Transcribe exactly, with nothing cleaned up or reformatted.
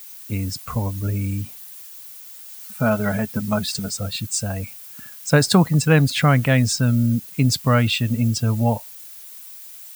is probably further ahead than most of us, I should say. So it's talking to them to try and gain some inspiration into what